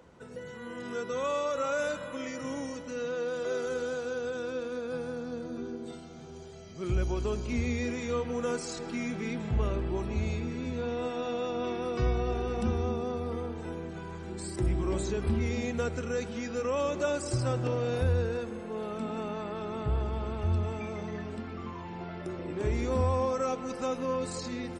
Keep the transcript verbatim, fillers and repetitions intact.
Βλέπω τον Κύριο μου να σκύβει μ' αγωνία, στην προσευχή να τρέχει δρώντας σαν το αίμα. Είναι η ώρα που θα δώσει